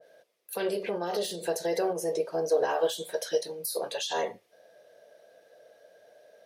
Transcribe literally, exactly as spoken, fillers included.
Von diplomatischen Vertretungen sind die konsularischen Vertretungen zu unterscheiden.